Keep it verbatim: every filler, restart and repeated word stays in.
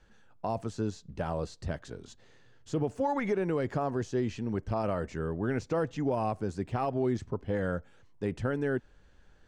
offices, Dallas, Texas. So before we get into a conversation with Todd Archer, we're going to start you off as the Cowboys prepare. They turn their